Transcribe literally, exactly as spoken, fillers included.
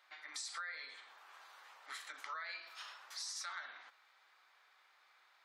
am sprayed with the bright sun.